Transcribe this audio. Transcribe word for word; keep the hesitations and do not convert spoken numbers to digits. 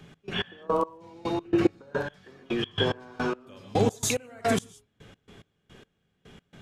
The most interactive